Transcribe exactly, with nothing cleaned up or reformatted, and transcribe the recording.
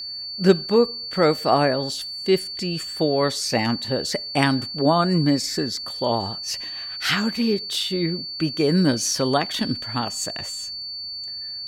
The book profiles fifty-four Santas and one Missus Claus. How did you begin the selection process?